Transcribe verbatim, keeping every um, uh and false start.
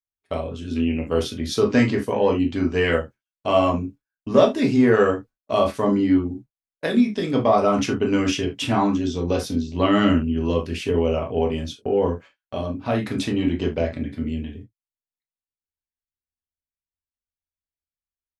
colleges and universities. So thank you for all you do there. Um, love to hear uh, from you anything about entrepreneurship, challenges or lessons learned you love to share with our audience, or um, how you continue to give back in the community.